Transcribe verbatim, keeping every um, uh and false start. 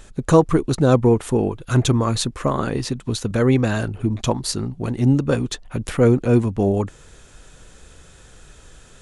The culprit was now brought forward, and to my surprise it was the very man whom Thompson, when in the boat, had thrown overboard.